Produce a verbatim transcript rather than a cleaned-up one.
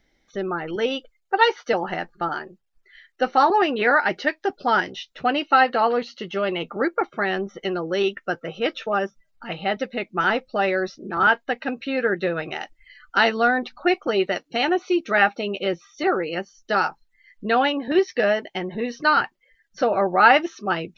in my league, but I still had fun. The following year, I took the plunge, twenty-five dollars to join a group of friends in the league, but the hitch was I had to pick my players, not the computer doing it. I learned quickly that fantasy drafting is serious stuff, knowing who's good and who's not. So arrives my